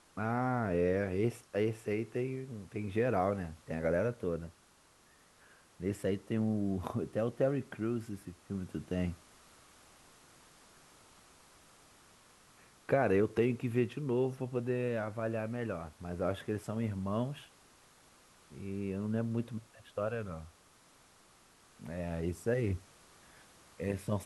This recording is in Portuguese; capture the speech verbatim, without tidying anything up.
Ah, é. Esse, esse aí tem, tem geral, né? Tem a galera toda. Nesse aí tem o. Até o Terry Crews, esse filme tu tem. Cara, eu tenho que ver de novo pra poder avaliar melhor. Mas eu acho que eles são irmãos e eu não lembro muito bem da história, não. É, isso aí. Eles são